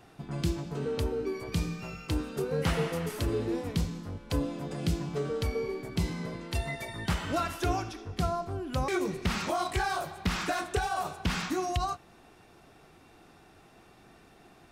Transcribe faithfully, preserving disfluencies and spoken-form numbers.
Why don't you come along? You walk out that door. You walk.